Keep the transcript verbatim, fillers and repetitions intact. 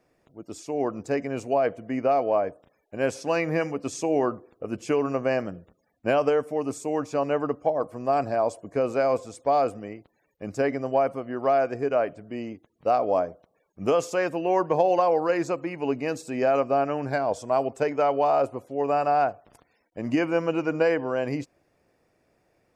with the sword, and taken his wife to be thy wife, and hast slain him with the sword of the children of Ammon. Now therefore the sword shall never depart from thine house, because thou hast despised me, and taken the wife of Uriah the Hittite to be thy wife. And thus saith the Lord, Behold, I will raise up evil against thee out of thine own house, and I will take thy wives before thine eye, and give them unto the neighbor, and he